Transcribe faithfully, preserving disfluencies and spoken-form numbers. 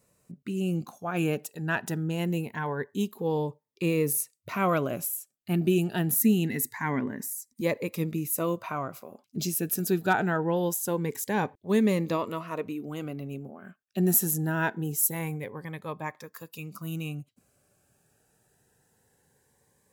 being quiet and not demanding our equal is powerless, and being unseen is powerless, yet it can be so powerful. And she said, since we've gotten our roles so mixed up, women don't know how to be women anymore. And this is not me saying that we're going to go back to cooking, cleaning,